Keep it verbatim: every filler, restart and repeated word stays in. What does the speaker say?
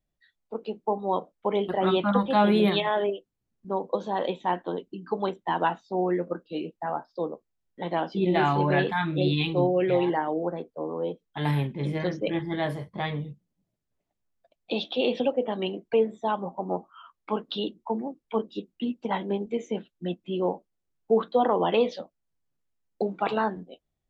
porque como por el De pronto trayecto no que cabía. tenía de, no, o sea, exacto, y como estaba solo, porque él estaba solo, las Y grabaciones él la se hora ve él también, solo y ya la hora y todo eso. a la gente Entonces, siempre se le hace extraño. es que eso es lo que también pensamos, como, porque, ¿cómo? Porque literalmente se metió justo a robar eso, un parlante.